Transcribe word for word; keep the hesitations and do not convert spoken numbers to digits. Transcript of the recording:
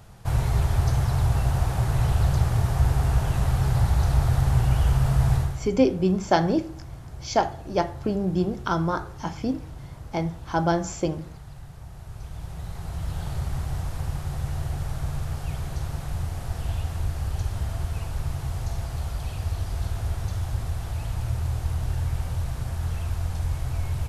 Sidek Bin Saniff Shaikh Yahya Bin Ahmed Afifi and Harbans Singh.